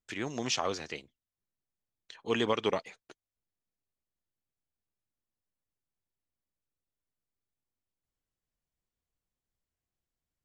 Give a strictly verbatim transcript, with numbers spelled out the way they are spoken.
في اليوم ومش عاوزها تاني. قول لي برضو رأيك.